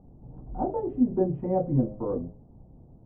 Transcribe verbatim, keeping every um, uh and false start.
I think she's been champion for a